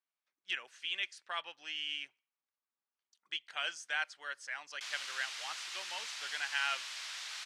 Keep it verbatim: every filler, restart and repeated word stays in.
you know, Phoenix probably, because that's where it sounds like Kevin Durant wants to go most, they're going to have